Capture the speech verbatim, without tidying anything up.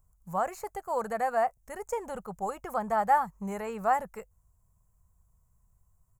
வருஷத்துக்கு ஒரு தடவை திருச்செந்தூருக்கு போயிட்டு வந்தாதான் நிறைவா இருக்கு.